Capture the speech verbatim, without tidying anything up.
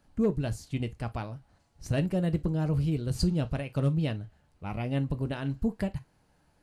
dua belas unit kapal. Selain karena dipengaruhi lesunya perekonomian, larangan penggunaan pukat